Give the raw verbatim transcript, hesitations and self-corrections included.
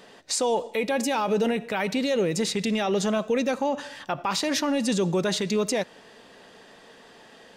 So এটার যে আবেদনের ক্রাইটেরিয়া রয়েছে সেটি নিয়ে আলোচনা করি। দেখো পাশের সনের যে যোগ্যতা সেটি হচ্ছে